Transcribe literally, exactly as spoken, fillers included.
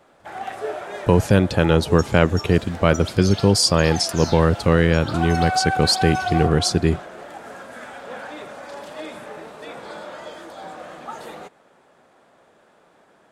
Both antennas were fabricated by the Physical Science Laboratory at New Mexico State University.